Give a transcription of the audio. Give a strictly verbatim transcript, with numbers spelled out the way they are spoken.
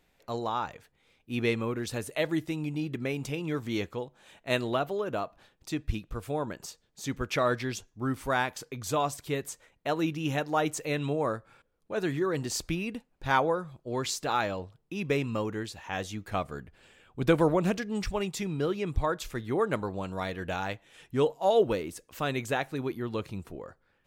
alive. eBay Motors has everything you need to maintain your vehicle and level it up to peak performance. Superchargers, roof racks, exhaust kits, L E D headlights, and more. Whether you're into speed, power, or style, eBay Motors has you covered. With over one hundred twenty-two million parts for your number one ride or die, you'll always find exactly what you're looking for.